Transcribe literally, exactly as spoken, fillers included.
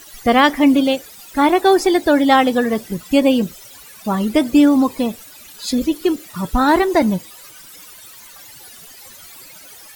ഉത്തരാഖണ്ഡിലെ കരകൗശല തൊഴിലാളികളുടെ കൃത്യതയും വൈദഗ്ധ്യവുമൊക്കെ ശരിക്കും അപാരം തന്നെ.